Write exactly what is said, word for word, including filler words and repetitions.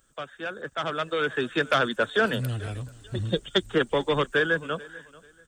Espacial estás hablando de seiscientas habitaciones, no, claro. uh-huh. que, que pocos hoteles, ¿no?